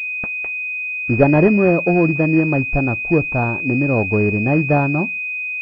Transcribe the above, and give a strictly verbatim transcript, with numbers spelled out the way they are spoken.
igana rĩmwe ũhũrithanie maita na kuota nĩ mĩrongo ĩrĩ na ithano.